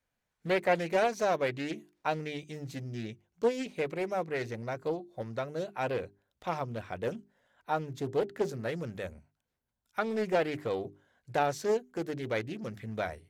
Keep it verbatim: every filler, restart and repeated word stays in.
मेकानिकआ जाबायदि आंनि इन्जिननि बै हेब्रे-माब्रे जेंनाखौ हमदांनो आरो फाहामनो हादों, आं जोबोद गोजोन्नाय मोनदों। आंनि गारिखौ दासो गोदोनि बायदि मोनफिनबाय।